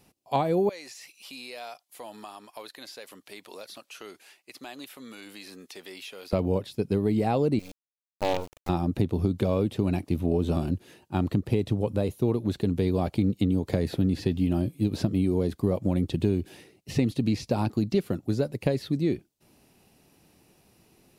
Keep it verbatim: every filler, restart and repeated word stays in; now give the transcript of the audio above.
I always hear from, um, I was going to say from people, that's not true. It's mainly from movies and T V shows I watch, that the reality of um, people who go to an active war zone um, compared to what they thought it was going to be like in, in your case when you said, you know, it was something you always grew up wanting to do, it seems to be starkly different. Was that the case with you?